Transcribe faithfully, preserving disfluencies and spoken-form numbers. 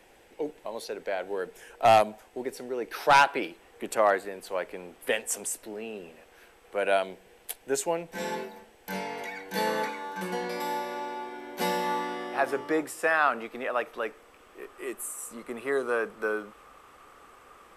oh, I almost said a bad word. Um, we'll get some really crappy guitars in so I can vent some spleen. But um, this one has a big sound. You can hear like like it's you can hear the the